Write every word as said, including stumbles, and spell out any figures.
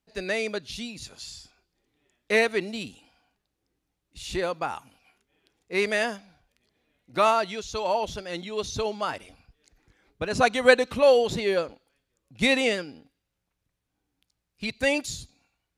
the name of Jesus, every knee shall bow. Amen. God, you're so awesome and you are so mighty. But as I get ready to close here, get in. He thinks